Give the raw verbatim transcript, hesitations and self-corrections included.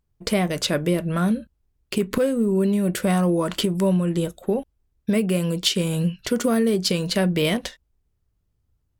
tek i cabit man, kipoi wiwa ni otwero wot ki buo mulikwo me gengo ceng tutwale i ceng cabit.